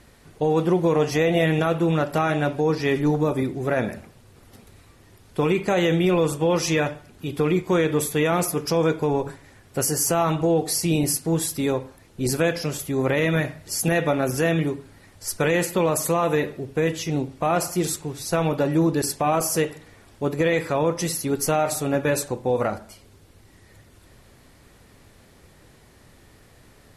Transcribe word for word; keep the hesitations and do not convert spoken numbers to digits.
Ovo drugo rođenje je nadumna tajna Božje ljubavi u vremenu. Tolika je milost Božja i toliko je dostojanstvo čovekovo da se sam Bog Sin spustio iz večnosti u vreme, s neba na zemlju, s prestola slave u pećinu pastirsku, samo da ljude spase, od greha očisti i u carstvo nebesko povrati.